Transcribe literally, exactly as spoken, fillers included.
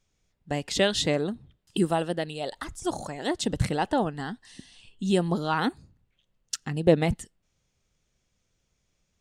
בהקשר של יובל ודניאל, את זוכרת שבתחילת העונה היא אמרה, אני באמת